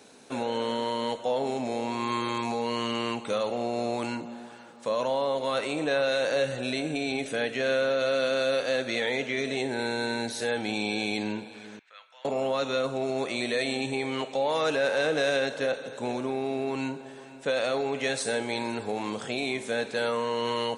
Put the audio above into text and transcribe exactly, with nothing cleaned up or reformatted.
قوم منكرون فراغ إلى أهله فجاء بعجل سمين فقربه إليهم قال ألا تأكلون فأوجس منهم خيفة